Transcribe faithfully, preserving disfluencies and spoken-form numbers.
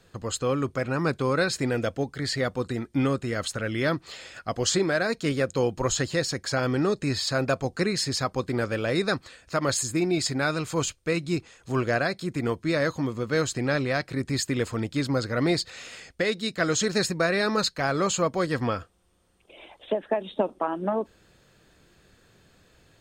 Αποστόλου, περνάμε τώρα στην ανταπόκριση από την Νότια Αυστραλία. Από σήμερα και για το προσεχές εξάμηνο, τις ανταποκρίσεις από την Αδελαΐδα θα μας τις δίνει η συνάδελφος Πέγγι Βουλγαράκη, την οποία έχουμε βεβαίως στην άλλη άκρη της τηλεφωνικής μας γραμμής. Πέγγι, καλώς ήρθες στην παρέα μας. Καλό σου απόγευμα. Σε ευχαριστώ, Πάνο.